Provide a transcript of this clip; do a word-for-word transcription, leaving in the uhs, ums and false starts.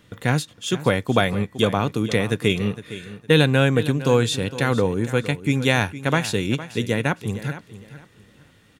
Podcast Sức khỏe của bạn do Báo Tuổi Trẻ thực hiện. Đây là nơi mà chúng tôi sẽ trao đổi với các chuyên gia, các bác sĩ để giải đáp những thắc